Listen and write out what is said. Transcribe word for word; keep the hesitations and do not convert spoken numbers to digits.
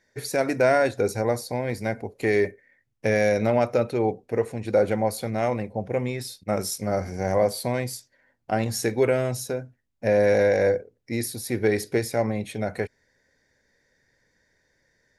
superficialidade das relações, né? Porque é, não há tanto profundidade emocional nem compromisso nas, nas relações, a insegurança, é, isso se vê especialmente na